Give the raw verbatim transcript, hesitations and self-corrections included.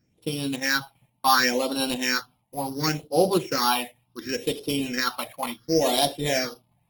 sixteen and a half by eleven and a half, or one oversize, which is a sixteen and a half by twenty-four. I actually have